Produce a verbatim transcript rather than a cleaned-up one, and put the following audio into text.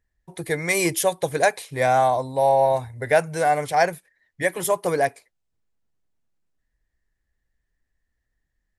حط كمية شطة في الأكل، يا الله بجد أنا مش عارف بياكلوا شطة بالأكل.